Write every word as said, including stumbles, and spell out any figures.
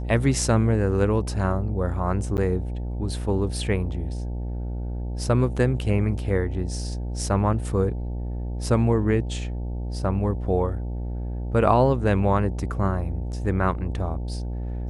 Every summer the little town where Hans lived was full of strangers. Some of them came in carriages, some on foot, some were rich, some were poor, but all of them wanted to climb to the mountain tops